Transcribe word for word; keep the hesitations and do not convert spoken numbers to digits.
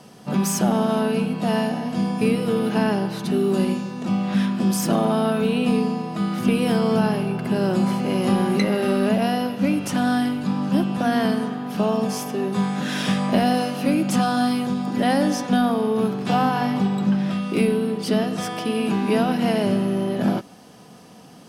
I'm sorry that you have to wait. I'm sorry you feel like a failure every time the plan falls through. Every time there's no reply, you just keep your head